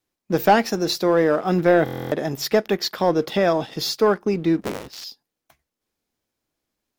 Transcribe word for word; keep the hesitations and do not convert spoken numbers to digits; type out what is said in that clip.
The facts of the story are unverified, and skeptics call the tale historically dubious.